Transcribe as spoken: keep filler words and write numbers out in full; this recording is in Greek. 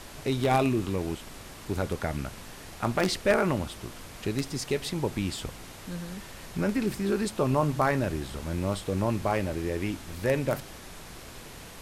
ε, για άλλους λόγους που θα το κάμνα. Αν πάει πέραν όμως τούτο και δεις τη σκέψη από πίσω, mm-hmm. να αντιληφθείς ότι στο non-binary ζώμα, ενώ στο non-binary, δηλαδή δεν τα